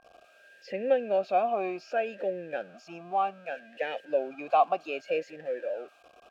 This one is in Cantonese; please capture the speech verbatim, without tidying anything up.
請問我想去西貢銀線灣銀甲路要搭乜嘢車先去到？